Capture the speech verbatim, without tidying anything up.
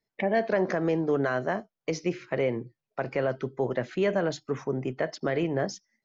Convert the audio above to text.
Cada trencament d'onada és diferent perquè la topografia de les profunditats marines